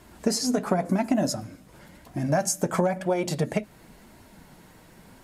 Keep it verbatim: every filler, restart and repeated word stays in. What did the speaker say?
This is the correct mechanism, and that's the correct way to depict